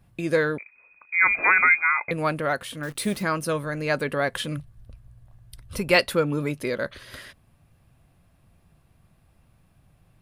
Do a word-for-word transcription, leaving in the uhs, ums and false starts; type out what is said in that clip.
either in one direction or two towns over in the other direction to get to a movie theater.